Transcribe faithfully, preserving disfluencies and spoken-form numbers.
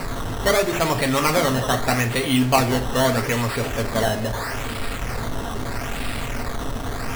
però diciamo che non avevano esattamente il budget che uno si aspetterebbe.